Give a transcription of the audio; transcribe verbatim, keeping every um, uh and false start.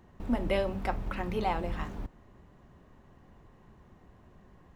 เหมือนเดิมกับครั้งที่แล้วเลยค่ะ